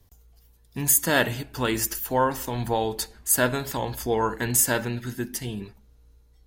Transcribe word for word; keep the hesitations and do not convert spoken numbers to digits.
Instead he placed fourth on vault, seventh on floor and seventh with the team.